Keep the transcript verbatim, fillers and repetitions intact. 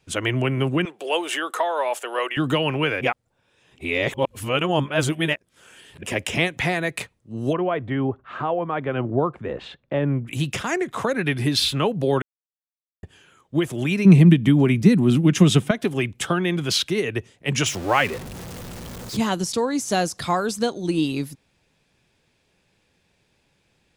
I mean, when the wind blows your car off the road, you're going with it. Yeah. Yeah. I can't panic. What do I do? How am I going to work this? And he kind of credited his snowboard with leading him to do what he did, was which was effectively turn into the skid and just ride it. Yeah, the story says cars that leave